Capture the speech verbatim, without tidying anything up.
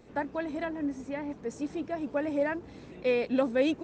cuáles eran las necesidades específicas y cuáles eran eh, los vehículos